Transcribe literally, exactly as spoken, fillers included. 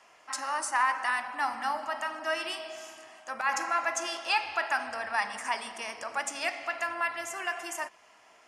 છ સાત આઠ નવ નવ પતંગ દોરી તો બાજુમાં પછી એક પતંગ દોરવાની ખાલી કે તો પછી એક પતંગ માટે શું લખી શકાય